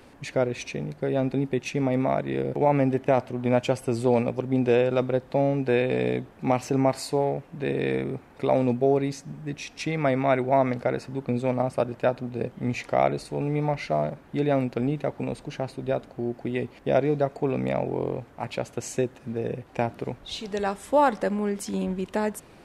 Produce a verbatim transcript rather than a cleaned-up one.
mișcare scenică. I-a întâlnit pe cei mai mari oameni de teatru din această zonă, vorbind de Le Breton, de Marcel Marceau, de clownul Boris, deci cei mai mari oameni care se duc în zona asta de teatru de mișcare, să o numim așa. El i-a întâlnit, i-a cunoscut și a studiat cu, cu ei. Iar eu de acolo mi-au uh, această sete de teatru. Și de la foarte mulți invitați